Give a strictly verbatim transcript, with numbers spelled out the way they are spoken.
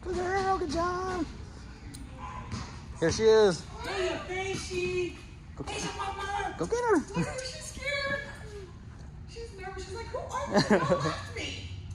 Good girl, good job. Here she is. Hey, Fishy. Go get her, Mama. Go get her. She's scared. She's nervous. She's like, who are you? Don't left me.